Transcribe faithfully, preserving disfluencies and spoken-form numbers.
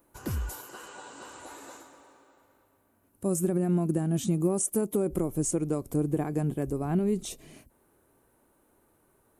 Pozdravljam mog današnjeg gosta, to je profesor doktor Dragan Radovanović,